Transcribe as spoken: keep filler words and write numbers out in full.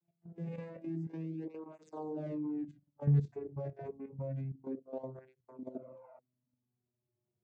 Everybody, but already